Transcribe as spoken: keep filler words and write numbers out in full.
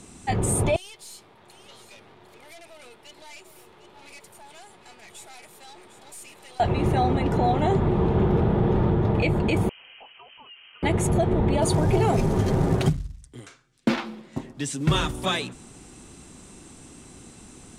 At stage? Okay. We're gonna go to a Good Life when we get to Kelowna. I'm gonna try to film. We'll see if they let me film in Kelowna. If, if next clip will be us working out. This is my fight.